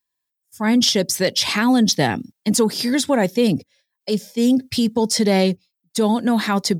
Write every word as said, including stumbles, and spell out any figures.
friendships that challenge them. And so here's what I think. I think people today don't know how to